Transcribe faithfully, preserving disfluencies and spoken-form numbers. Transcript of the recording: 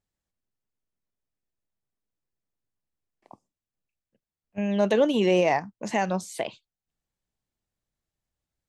Mm, No tengo ni idea, o sea, no sé.